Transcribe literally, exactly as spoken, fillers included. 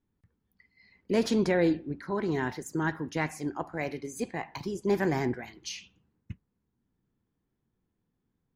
Legendary recording artist Michael Jackson operated a zipper at his Neverland Ranch.